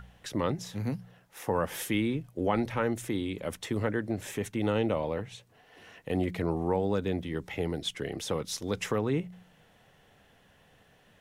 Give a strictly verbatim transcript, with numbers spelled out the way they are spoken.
six months mm-hmm. for a fee, one-time fee of two hundred fifty-nine dollars, and you can roll it into your payment stream. So it's literally